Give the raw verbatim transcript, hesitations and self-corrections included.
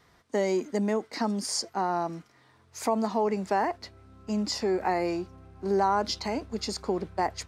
The, the milk comes um, from the holding vat into a large tank, which is called a batch